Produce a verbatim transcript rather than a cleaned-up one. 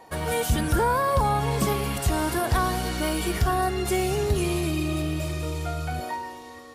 你选择忘记这段爱被遗憾定义。